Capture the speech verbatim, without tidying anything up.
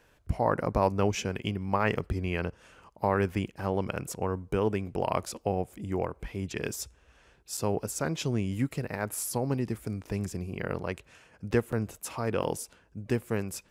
part about Notion, in my opinion, are the elements or building blocks of your pages. So essentially, you can add so many different things in here, like different titles, different